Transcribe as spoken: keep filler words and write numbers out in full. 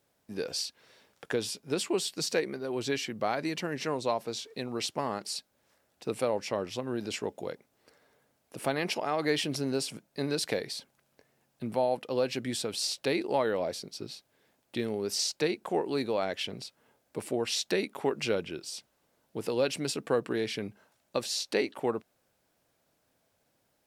this, because this was the statement that was issued by the Attorney General's office in response to the federal charges. Let me read this real quick. The financial allegations in this in this case involved alleged abuse of state lawyer licenses, dealing with state court legal actions before state court judges, with alleged misappropriation of state court